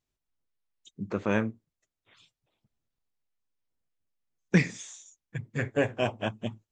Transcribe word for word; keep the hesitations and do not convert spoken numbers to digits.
انت فاهم.